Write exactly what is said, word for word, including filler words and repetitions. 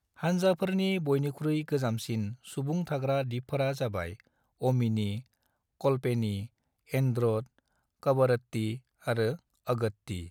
हानजाफोरनि बयनिख्रुइ गोजामसिन सुबुं थाग्रा दिपफोरा जाबाय अमिनी, कल्पेनी, एंड्रोथ, कवरत्ती आरो अगत्ती।